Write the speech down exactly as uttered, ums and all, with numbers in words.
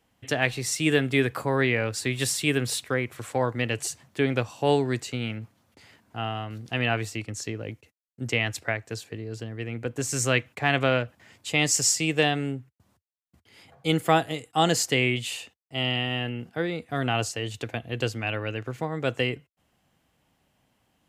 to actually see them do the choreo. So you just see them straight for four minutes doing the whole routine. Um, I mean, obviously you can see like dance practice videos and everything, but this is like kind of a chance to see them in front on a stage, and or or not a stage, depend it doesn't matter where they perform, but they